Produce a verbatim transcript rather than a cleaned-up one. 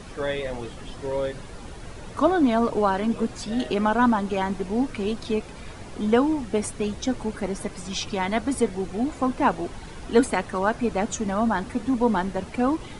astray and was destroyed. Colonel Warren گوتی ئێمە ڕامان گەیاند بوو کە یەکێک لەو بەستەی چەک و کەرەسە پزیشکیانە بزر بوو بوو فەوتا بوو. لەو ساکەوە پێداچوونەوەمان کرد و بۆمان دەرکەوت